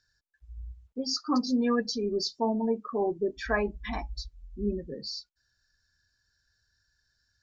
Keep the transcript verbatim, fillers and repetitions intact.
This continuity was formerly called the Trade Pact universe.